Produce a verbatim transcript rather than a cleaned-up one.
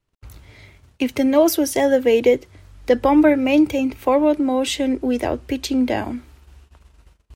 If the nose was elevated, the bomber maintained forward motion without pitching down.